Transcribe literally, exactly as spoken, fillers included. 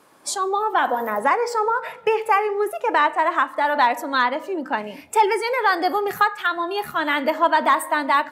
شما و با نظر شما بهترین موزیک برتر هفته رو براتون معرفی میکنیم. تلویزیون راندوو میخواد تمامی خواننده ها و دستاندرکاران